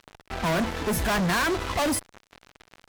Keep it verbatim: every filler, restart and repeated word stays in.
और उसका नाम और